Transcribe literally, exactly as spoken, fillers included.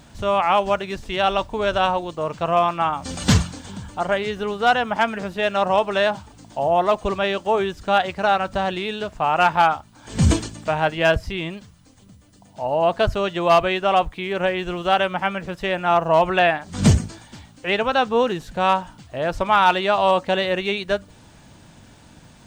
soo caawa dhageystayaal kuweeda ugu door karoona ra'iisul wasaare maxamed xuseen rooble oo la kulmay qoyska ikraana tahliil faaraxa fahad yaasiin oo ka soo jawaabay dalabkii ra'iisul wasaare maxamed xuseen rooble ciidamada booliska ee Soomaaliya oo kala eriyay dad